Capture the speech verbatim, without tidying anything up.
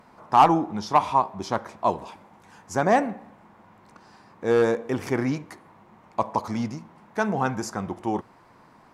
تعالوا نشرحها بشكل اوضح. زمان الخريج التقليدي كان مهندس، كان دكتور،